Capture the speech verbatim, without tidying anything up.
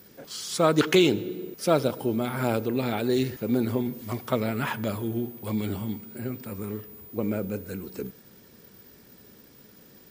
صادقين صادقوا ما عاهدوا الله عليه، فمنهم من قضى نحبه ومنهم ينتظر وما بدلوا تبديلا.